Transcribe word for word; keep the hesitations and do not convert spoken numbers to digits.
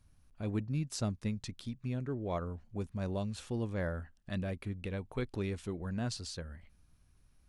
I would need something to keep me underwater with my lungs full of air, and I could get out quickly if it were necessary.